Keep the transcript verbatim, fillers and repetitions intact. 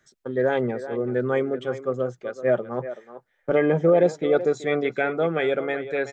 aledaños o donde no hay muchas cosas que hacer, ¿no? Pero en los lugares que yo te estoy indicando, mayormente